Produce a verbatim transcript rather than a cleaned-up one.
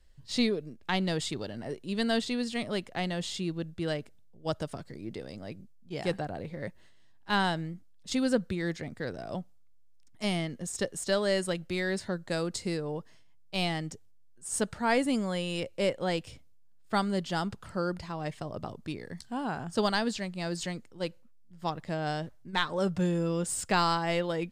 She would. I know she wouldn't. Even though she was drinking, like I know she would be like, "What the fuck are you doing? Like, yeah. get that out of here." Um, she was a beer drinker though, and st- still is. Like beer is her go-to, and surprisingly, it like from the jump curbed how I felt about beer. Ah. So when I was drinking, I was drink like vodka, Malibu, Sky, like